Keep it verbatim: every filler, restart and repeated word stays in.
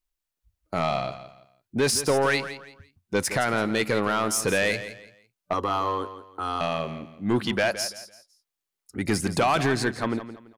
uh, this story that's kind of making the rounds today about um, Mookie Betts, because the Dodgers are coming